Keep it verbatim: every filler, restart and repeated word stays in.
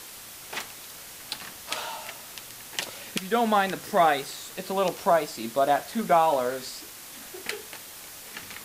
If you don't mind the price, it's a little pricey, but at two dollars,